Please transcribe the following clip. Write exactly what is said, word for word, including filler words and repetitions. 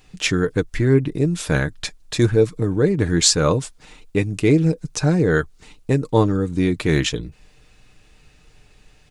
Nature appeared, in fact, to have arrayed herself in gala attire in honor of the occasion.